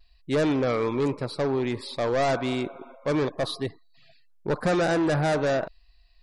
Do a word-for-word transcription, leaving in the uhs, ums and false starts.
يمنع من تصور الصواب ومن قصده. وكما أن هذا